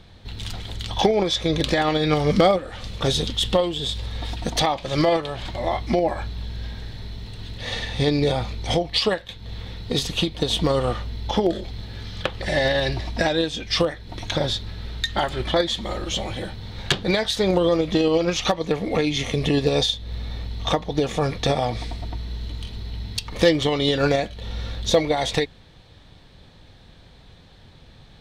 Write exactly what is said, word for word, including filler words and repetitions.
the coolness can get down in on the motor because it exposes the top of the motor a lot more. And uh, the whole trick is to keep this motor cool, and that is a trick because I've replaced motors on here. The next thing we're going to do, and there's a couple different ways you can do this, a couple different uh, things on the internet. Some guys take